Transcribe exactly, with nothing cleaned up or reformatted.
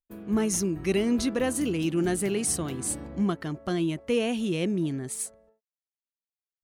Mais um grande brasileiro nas eleições. Uma campanha T R E Minas.